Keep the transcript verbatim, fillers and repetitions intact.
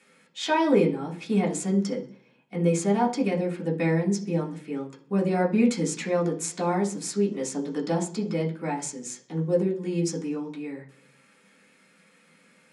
Shyly enough he had assented, and they set out together for the barrens beyond the field, where the arbutus trailed its stars of sweetness under the dusty dead grasses and withered leaves of the old year.